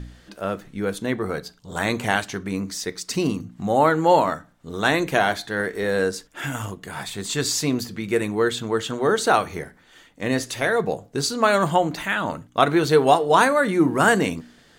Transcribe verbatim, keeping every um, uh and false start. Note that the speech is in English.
of U S neighborhoods, Lancaster being sixteen. More and more, Lancaster is, oh gosh, it just seems to be getting worse and worse and worse out here. And it's terrible. This is my own hometown. A lot of people say, well, why are you running?